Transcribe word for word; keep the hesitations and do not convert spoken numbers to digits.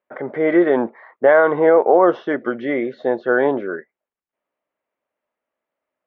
competed in downhill or Super G since her injury.